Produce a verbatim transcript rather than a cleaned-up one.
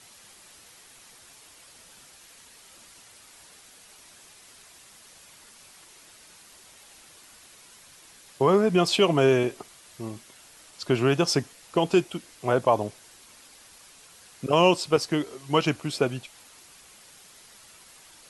Ouais, ouais, bien sûr, mais hmm. Ce que je voulais dire, c'est que quand t'es tout... Ouais, pardon. Non, c'est parce que moi j'ai plus l'habitude.